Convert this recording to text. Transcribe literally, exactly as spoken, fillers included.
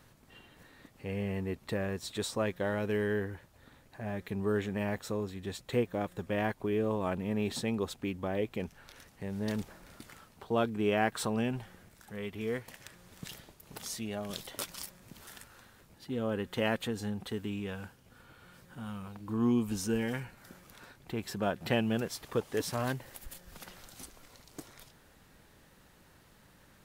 and it uh, it's just like our other uh, conversion axles. You just take off the back wheel on any single speed bike and and then plug the axle in right here. Let's see how it see how it attaches into the uh, uh, grooves there. It takes about ten minutes to put this on.